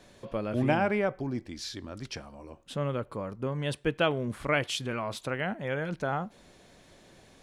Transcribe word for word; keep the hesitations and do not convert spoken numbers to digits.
Un'aria pulitissima, diciamolo. Sono d'accordo. Mi aspettavo un fresh dell'Ostraga e in realtà